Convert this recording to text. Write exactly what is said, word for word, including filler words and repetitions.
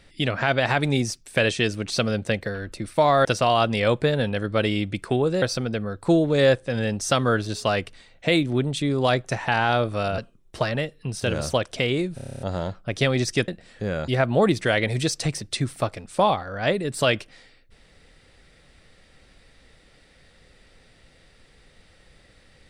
you know, have, having these fetishes, which some of them think are too far, that's all out in the open and everybody be cool with it. Or some of them are cool with, and then some are just like, hey, wouldn't you like to have a planet instead yeah. of a slut cave? Uh-huh. Like, can't we just get it? Yeah. You have Morty's dragon who just takes it too fucking far, right? It's like,